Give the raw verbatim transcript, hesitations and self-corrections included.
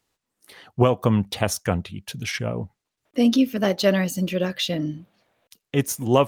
Welcome, Tess Gunty, to the show. Thank you for that generous introduction. It's lovely